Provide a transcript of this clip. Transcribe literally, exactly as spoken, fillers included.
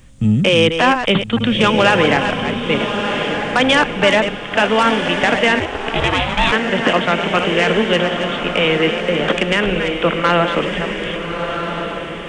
eta ez dut joango da berak, baina berak kadoan bitartean beste gauza bat topatu behar du, gero azkenean tornadoa sortzen.